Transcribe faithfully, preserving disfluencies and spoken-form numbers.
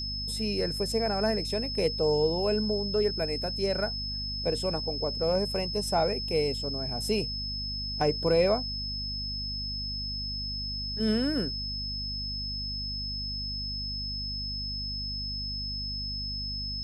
si él fuese ganado las elecciones, que todo el mundo y el planeta Tierra, personas con cuatro dedos de frente, sabe que eso no es así. Hay pruebas. Mm,